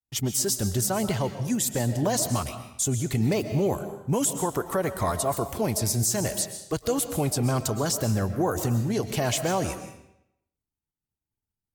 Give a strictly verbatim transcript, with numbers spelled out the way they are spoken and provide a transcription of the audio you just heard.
system designed to help you spend less money so you can make more. Most corporate credit cards offer points as incentives, but those points amount to less than their worth in real cash value.